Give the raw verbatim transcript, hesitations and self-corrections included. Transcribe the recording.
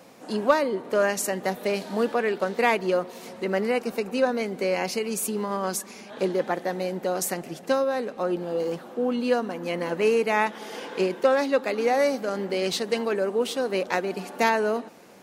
Igual toda Santa Fe, muy por el contrario, de manera que efectivamente ayer hicimos el departamento San Cristóbal, hoy nueve de julio, mañana Vera, eh, todas localidades donde yo tengo el orgullo de haber estado.